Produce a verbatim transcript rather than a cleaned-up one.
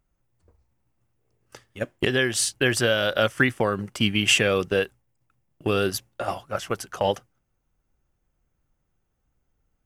Yep. Yeah, there's there's a, a Freeform T V show that was, oh gosh, what's it called?